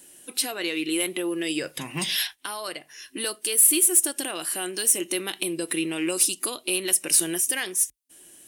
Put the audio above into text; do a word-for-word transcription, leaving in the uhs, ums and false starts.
mucha variabilidad entre uno y otro. Uh-huh. Ahora, lo que sí se está trabajando es el tema endocrinológico en las personas trans.